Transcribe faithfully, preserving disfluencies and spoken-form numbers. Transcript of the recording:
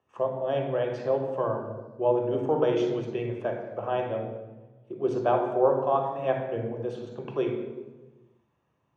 Front-line ranks held firm while the new formation was being effected behind them. It was about four o'clock in the afternoon when this was complete.